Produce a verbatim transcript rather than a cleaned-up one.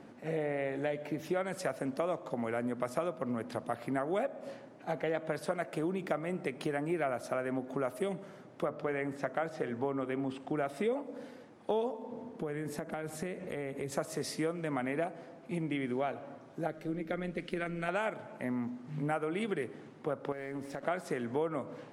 Eh, las inscripciones se hacen todos, como el año pasado, por nuestra página web. Aquellas personas que únicamente quieran ir a la sala de musculación, pues pueden sacarse el bono de musculación o pueden sacarse eh, esa sesión de manera individual. Las que únicamente quieran nadar en nado libre, pues pueden sacarse el bono